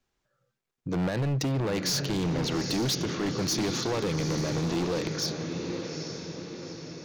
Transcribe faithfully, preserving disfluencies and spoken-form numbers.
The Menindee Lake scheme has reduced the frequency of flooding in the Menindee Lakes.